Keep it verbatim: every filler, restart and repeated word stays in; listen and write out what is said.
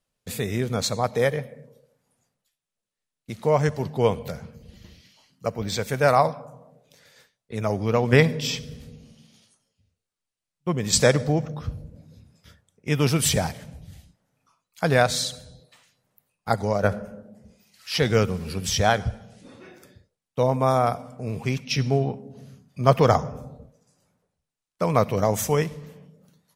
Ferreira nessa matéria, que corre por conta da Polícia Federal, inauguralmente, do Ministério Público e do Judiciário. Aliás, agora, chegando no Judiciário, toma um ritmo natural. Tão natural foi